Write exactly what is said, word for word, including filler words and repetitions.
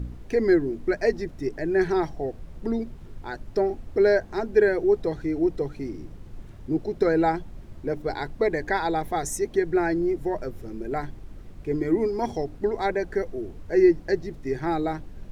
Cameroon kple Egypt ene hã xɔ kplu atɔ̃ kple andre wotɔxɛ wotɔxɛ. Nukutɔe la, le ƒe akpe ɖeka alafa asieke blaenyi vɔ eve me la, Cameroon mexɔ kplu aɖeke o eye Egypt hã la